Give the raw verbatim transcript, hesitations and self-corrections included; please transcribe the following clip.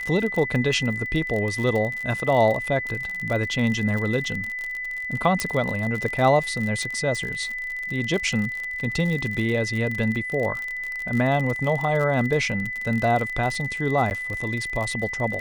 The political condition of the people was little, if at all, affected by the change in their religion, and consequently under the caliphs and their successors, the Egyptian continued to be as he had been before, a man with no higher ambition than that of passing through life with the least possible trouble.